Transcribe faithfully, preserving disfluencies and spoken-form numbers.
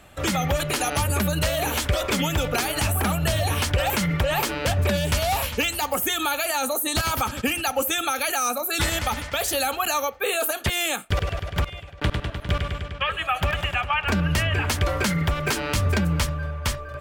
Viva bote da barra na bandeira, todo mundo pra ir na saundeira. Ainda por cima, gaia só se lava. Ainda por cima, gaia só se limpa. Peixe na mura, roupinha sem pinha. Viva bote da barra na bandeira.